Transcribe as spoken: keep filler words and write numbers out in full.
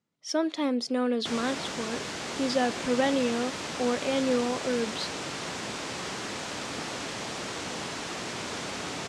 Sometimes known as monkswort, these are perennial or annual herbs.